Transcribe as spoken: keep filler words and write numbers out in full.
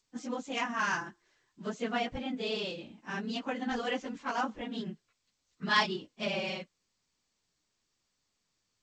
se você errar, você vai aprender. A minha coordenadora sempre falava pra mim, Mari, é,